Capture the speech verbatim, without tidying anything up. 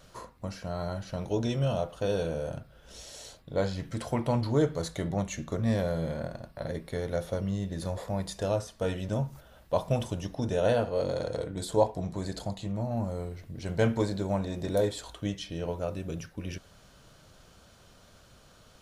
Moi, je suis un, je suis un gros gamer. Après, euh, là, j'ai plus trop le temps de jouer parce que, bon, tu connais, euh, avec euh, la famille, les enfants, et cetera, c'est pas évident. Par contre, du coup, derrière, euh, le soir, pour me poser tranquillement, euh, j'aime bien me poser devant les, des lives sur Twitch et regarder, bah, du coup, les jeux.